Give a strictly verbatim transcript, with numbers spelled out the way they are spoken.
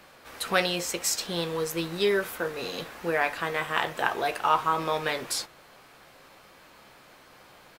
twenty sixteen was the year for me where I kind of had that like aha moment.